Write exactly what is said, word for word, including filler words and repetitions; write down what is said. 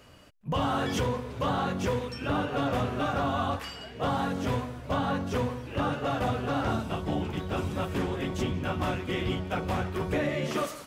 बाजो बाजो ला ला ला ला ला, bacio, bacio, la la la la la, Napolitana, Fiorentina, Margherita, quattro queijos.